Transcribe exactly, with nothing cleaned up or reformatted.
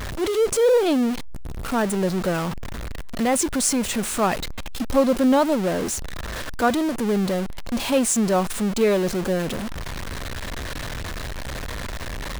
"What are you doing?" cried the little girl, and as he perceived her fright, he pulled up another rose, got in at the window, and hastened off from dear little Gerda.